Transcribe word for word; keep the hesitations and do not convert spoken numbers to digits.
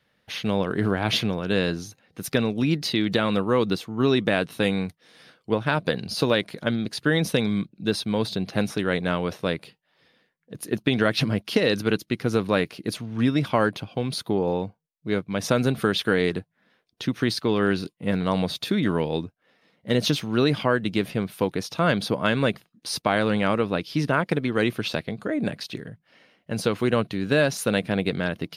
rational or irrational it is, that's going to lead to down the road this really bad thing will happen. So like I'm experiencing this most intensely right now with like, it's it's being directed at my kids, but it's because of like, it's really hard to homeschool. We have my son's in first grade, two preschoolers and an almost two-year-old. And it's just really hard to give him focused time. So I'm like spiraling out of like, he's not going to be ready for second grade next year. And so if we don't do this, then I kind of get mad at the